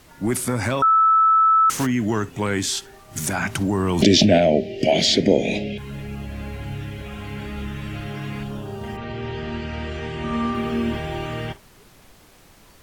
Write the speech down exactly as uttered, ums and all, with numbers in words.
With the hell-free workplace, that world is now possible.